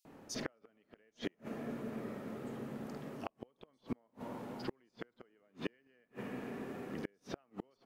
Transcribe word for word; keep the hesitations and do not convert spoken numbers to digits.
skazanih reči. A potom smo čuli Sveto evanđelje gdje je sam Gospod